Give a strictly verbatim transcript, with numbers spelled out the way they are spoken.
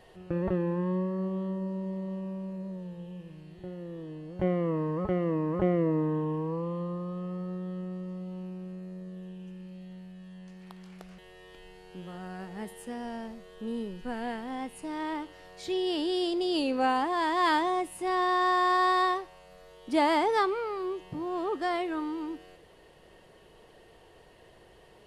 वास निवास श्रीनिवास जगम पुगळुम